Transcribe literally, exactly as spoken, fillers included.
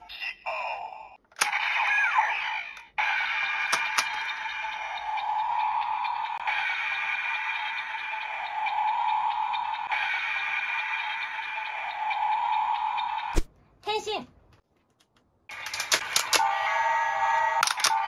天心。